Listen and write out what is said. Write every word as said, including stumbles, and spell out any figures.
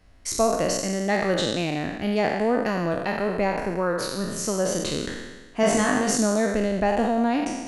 spoke this in a negligent manner, and yet Lord Elmwood echoed back the words with solicitude. "Has not Miss Milner been in bed the whole night?"